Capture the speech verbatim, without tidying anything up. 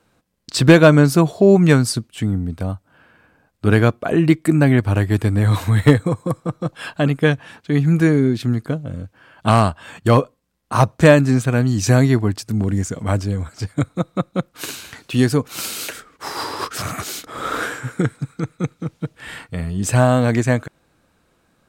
집에 가면서 호흡 연습 중입니다. 노래가 빨리 끝나길 바라게 되네요. 왜요? 하니까 좀 힘드십니까? 아, 여, 앞에 앉은 사람이 이상하게 볼지도 모르겠어요. 맞아요, 맞아요. 뒤에서 예, 이상하게 생각.